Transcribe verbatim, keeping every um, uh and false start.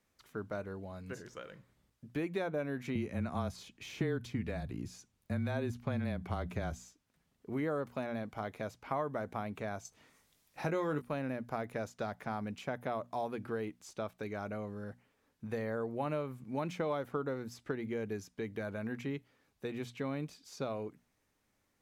for better ones. Very exciting. Big Dad Energy and us share two daddies, and that is Planet Ant Podcasts. We are a Planet Ant Podcast powered by Pinecast. Head over to planet ant podcast dot com and check out all the great stuff they got over there. One of one show I've heard of is pretty good is Big Dad Energy. They just joined, so